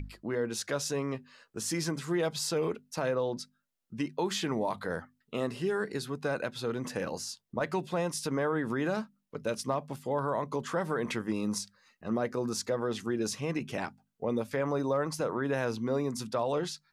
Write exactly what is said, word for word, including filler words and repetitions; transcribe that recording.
we are discussing the season three episode titled The Ocean Walker. And here is what that episode entails. Michael plans to marry Rita, but that's not before her Uncle Trevor intervenes, and Michael discovers Rita's handicap. When the family learns that Rita has millions of dollars,